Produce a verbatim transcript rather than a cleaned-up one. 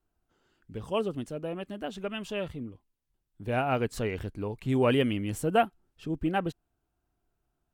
בכל זאת מצד האמת נדע שגם הם שייכים לו. והארץ שייכת לו כי הוא על ימים יסדה, שהוא פינה בש...